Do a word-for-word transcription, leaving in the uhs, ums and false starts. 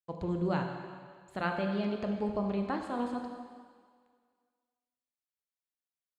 dua puluh dua. Strategi yang ditempuh pemerintah salah satu